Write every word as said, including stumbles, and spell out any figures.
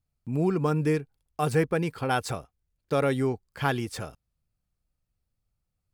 मूल मन्दिर अझै पनि खडा छ, तर यो खाली छ।